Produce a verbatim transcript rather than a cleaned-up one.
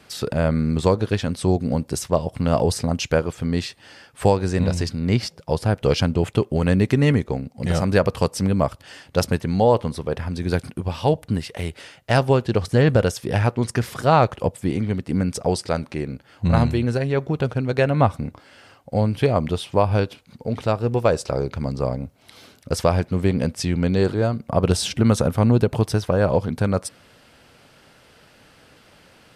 ähm, Sorgerecht entzogen und es war auch eine Auslandssperre für mich vorgesehen, mhm. dass ich nicht außerhalb Deutschland durfte ohne eine Genehmigung. Und ja. das haben sie aber trotzdem gemacht. Das mit dem Mord und so weiter haben sie gesagt, überhaupt nicht. Ey, er wollte doch selber, dass wir, er hat uns gefragt, ob wir irgendwie mit ihm ins Ausland gehen. Und mhm. dann haben wir ihm gesagt, ja gut, dann können wir gerne machen. Und ja, das war halt unklare Beweislage, kann man sagen. Es war halt nur wegen Entziehung in Area, aber das Schlimme ist einfach nur, der Prozess war ja auch international.